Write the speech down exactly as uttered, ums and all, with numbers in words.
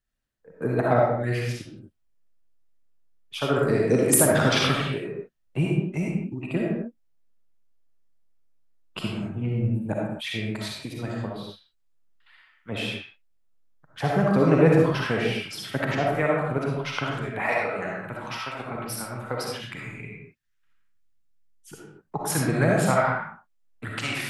لا ماشي. شجرة ايه؟ استنى، خشخش. ايه ايه قول كده. كمين، لا مش هي، مش في دماغي خالص. ماشي. مش عارف، انا كنت اقول نبات الخشخاش بس مش فاكر، مش عارف ايه علاقة نبات الخشخاش بحاجة، يعني نبات الخشخاش ده كنا بنستخدمه في حاجة بس مش فاكر ايه. اقسم بالله صح. الكيف.